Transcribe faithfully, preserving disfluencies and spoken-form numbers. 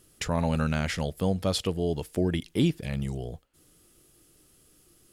Toronto International Film Festival, the forty-eighth annual